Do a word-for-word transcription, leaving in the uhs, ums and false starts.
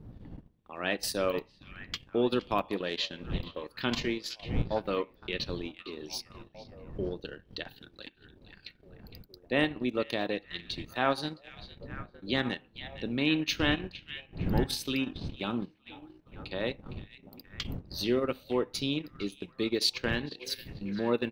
All right, so older population in both countries, although Italy is older, definitely. Then we look at it in two thousand. Yemen, the main trend, mostly young, okay? zero to fourteen is the biggest trend. It's more than